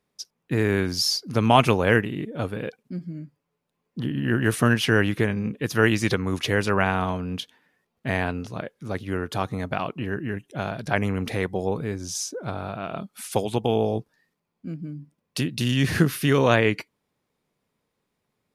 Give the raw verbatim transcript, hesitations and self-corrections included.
is the modularity of it. Mm-hmm. Your your furniture, you can. It's very easy to move chairs around, and like like you were talking about, your your uh, dining room table is uh, foldable. Mm-hmm. Do do you feel like